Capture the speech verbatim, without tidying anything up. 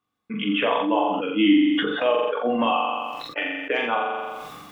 inshallah, to serve the Ummah and stand up